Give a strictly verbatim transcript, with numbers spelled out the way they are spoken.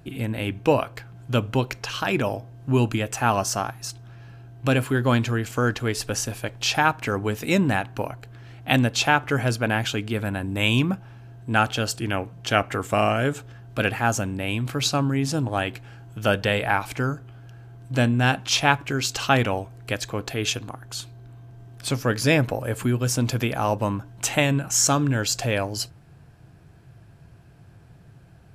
in a book, the book title will be italicized. But if we're going to refer to a specific chapter within that book, and the chapter has been actually given a name, not just, you know, chapter five, but it has a name for some reason, like The Day After, then that chapter's title gets quotation marks. So for example, if we listen to the album ten Sumner's Tales